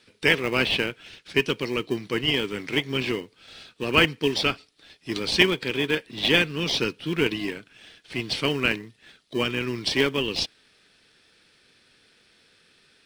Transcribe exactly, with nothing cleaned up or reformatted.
Terra Baixa, feta per la companyia d'Enric Major, la va impulsar i la seva carrera ja no s'aturaria fins fa un any quan anunciava les